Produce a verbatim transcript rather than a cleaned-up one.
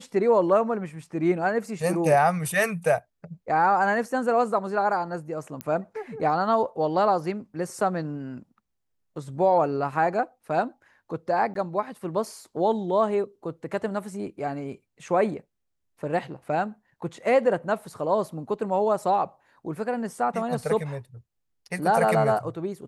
اشتريه والله، هم اللي مش مشتريينه، انا نفسي مش انت يا يشتروه. عم، مش انت. يعني انا نفسي انزل اوزع مزيل عرق على الناس دي اصلا، فاهم؟ يعني انا والله العظيم لسه من اسبوع ولا حاجه، فاهم؟ كنت قاعد جنب واحد في الباص، والله كنت كاتم نفسي يعني شويه في الرحله، فاهم؟ كنتش قادر اتنفس خلاص من كتر ما هو صعب. والفكره ان الساعه اكيد تمانية كنت راكب الصبح. مترو. اكيد كنت لا لا راكب لا لا، مترو. اتوبيس.